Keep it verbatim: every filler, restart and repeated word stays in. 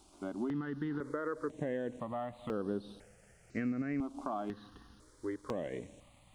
that we may be the better prepared for thy service. In the name of Christ we pray.